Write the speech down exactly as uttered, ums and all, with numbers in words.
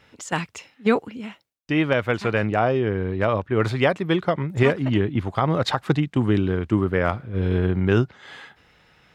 sagt. Jo, ja. Det er i hvert fald tak. Sådan, jeg, øh, jeg oplever det. Så hjertelig velkommen her i, i programmet, og tak fordi du vil, du vil være øh, med.